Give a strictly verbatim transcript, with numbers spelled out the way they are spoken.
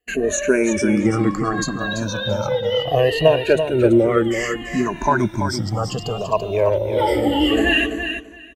Strange and the undercurrents of the music now. Uh, it's not just in the large, you know, party pieces, not just in the habanero.